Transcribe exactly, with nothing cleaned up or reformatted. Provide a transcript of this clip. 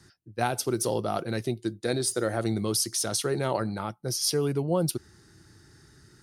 That's what it's all about. And I think the dentists that are having the most success right now are not necessarily the ones with